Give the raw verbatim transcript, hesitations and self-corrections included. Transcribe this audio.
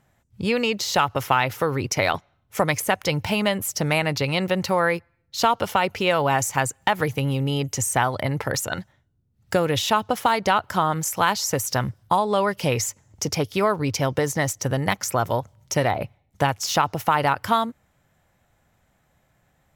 you need Shopify for retail. From accepting payments to managing inventory, Shopify P O S has everything you need to sell in person. Go to shopify.com slash system, all lowercase, to take your retail business to the next level today. That's shopify dot com.